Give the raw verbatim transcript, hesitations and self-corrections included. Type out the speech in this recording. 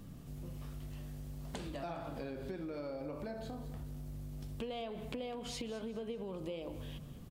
Ah, eh, per lo plesso? Pleu, pleu si l'arriba de Bordeu.